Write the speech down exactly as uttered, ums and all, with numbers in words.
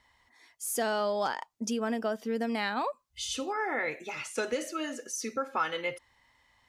So do you want to go through them now? Sure. Yeah. So this was super fun, and it's